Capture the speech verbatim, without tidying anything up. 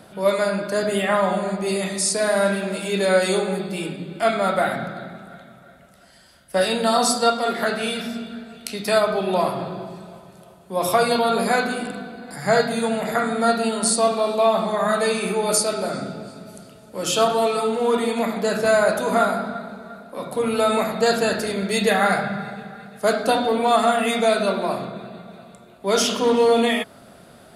ومن تبعهم بإحسان إلى يوم الدين. أما بعد، فإن أصدق الحديث كتاب الله، وخير الهدي هدي محمد صلى الله عليه وسلم، وشر الأمور محدثاتها، وكل محدثة بدعة، فاتقوا الله عباد الله واشكروا نعمة.